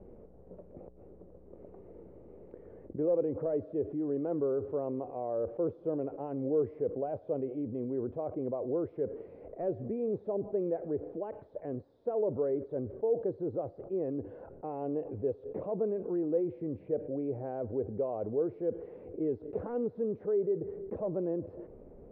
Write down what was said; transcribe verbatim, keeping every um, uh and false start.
Beloved in Christ, if you remember from our first sermon on worship last Sunday evening, we were talking about worship as being something that reflects and celebrates and focuses us in on this covenant relationship we have with God. Worship is concentrated covenant